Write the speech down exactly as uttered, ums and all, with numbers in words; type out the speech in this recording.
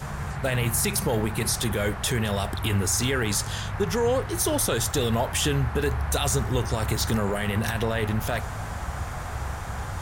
They need six more wickets to go two nil up in the series. The draw is also still an option, but it doesn't look like it's going to rain in Adelaide. In fact,